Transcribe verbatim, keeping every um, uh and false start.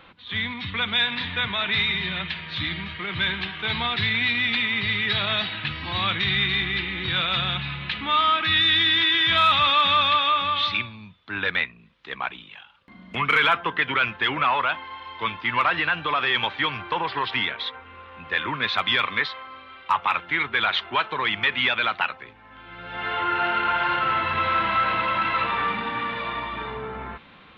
Simplemente María, simplemente María, María, María. Simplemente María. Un relato que durante una hora continuará llenándola de emoción todos los días, de lunes a viernes, a partir de las cuatro y media de la tarde.